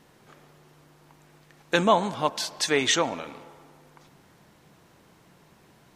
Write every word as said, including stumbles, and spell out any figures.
Een man had twee zonen.